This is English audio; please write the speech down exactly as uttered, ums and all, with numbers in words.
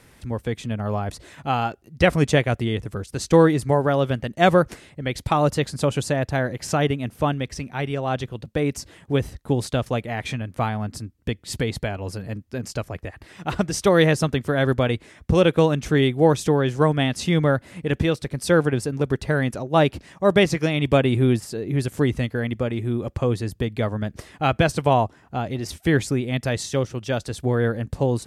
more fiction in our lives. Uh, definitely check out The Aetherverse. The story is more relevant than ever. It makes politics and social satire exciting and fun, mixing ideological debates with cool stuff like action and violence and big space battles and, and, and stuff like that. Uh, the story has something for everybody. Political intrigue, war stories, romance, humor. It appeals to conservatives and libertarians alike, or basically anybody who's uh, who's a free thinker, anybody who opposes big government. Uh, best of all, uh, it is fiercely anti-social justice warrior and pulls